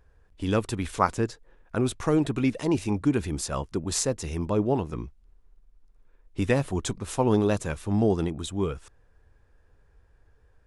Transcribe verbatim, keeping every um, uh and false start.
He loved to be flattered and was prone to believe anything good of himself that was said to him by one of them. He therefore took the following letter for more than it was worth.